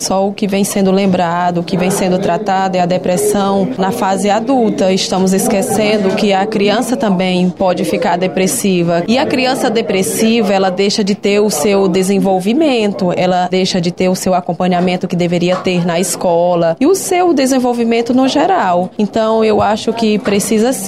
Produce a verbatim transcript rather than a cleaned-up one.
Só o que vem sendo lembrado, o que vem sendo tratado é a depressão na fase adulta. Estamos esquecendo que a criança também pode ficar depressiva. E a criança depressiva, ela deixa de ter o seu desenvolvimento, ela deixa de ter o seu acompanhamento que deveria ter na escola e o seu desenvolvimento no geral. Então, eu acho que precisa